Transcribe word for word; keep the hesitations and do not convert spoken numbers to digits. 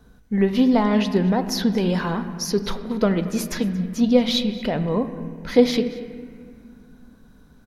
Le village de Matsudaira se trouve dans le district d'Higashikamo, préfecture.